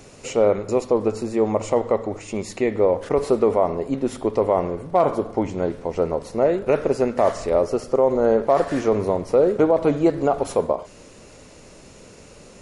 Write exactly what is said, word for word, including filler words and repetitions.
Został decyzją marszałka Kuchcińskiego procedowany i dyskutowany w bardzo późnej porze nocnej. Reprezentacja ze strony partii rządzącej była to jedna osoba.